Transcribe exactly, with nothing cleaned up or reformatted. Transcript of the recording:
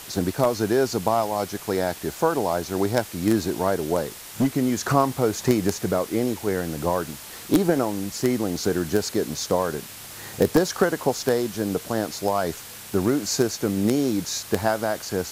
And because it is a biologically active fertilizer, we have to use it right away. You can use compost tea just about anywhere in the garden, even on seedlings that are just getting started. At this critical stage in the plant's life, the root system needs to have access